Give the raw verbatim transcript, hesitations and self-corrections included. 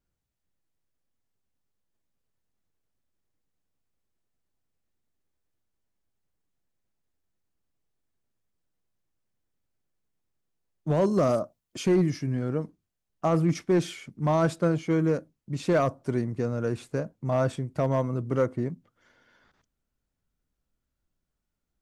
Valla şey düşünüyorum. Az üç beş maaştan şöyle bir şey attırayım kenara işte. Maaşın tamamını bırakayım.